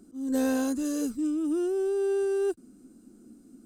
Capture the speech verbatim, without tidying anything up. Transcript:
나도